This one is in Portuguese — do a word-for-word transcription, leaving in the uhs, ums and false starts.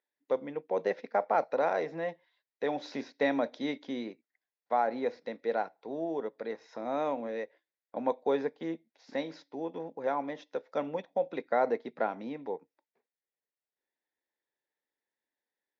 para mim não poder ficar para trás, né? Tem um sistema aqui que varia as temperatura, pressão, é, é uma coisa que sem estudo realmente está ficando muito complicado aqui para mim, pô.